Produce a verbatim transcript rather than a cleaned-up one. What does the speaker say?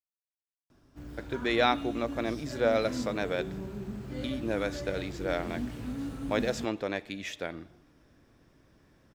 Többé Jákobnak, hanem Izrael lesz a neved. Így nevezte el Izraelnek. Majd ezt mondta neki Isten.